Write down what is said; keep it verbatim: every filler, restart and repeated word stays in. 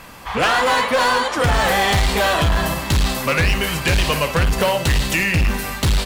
I like a dragon. My name is Denny, but my friends call me D.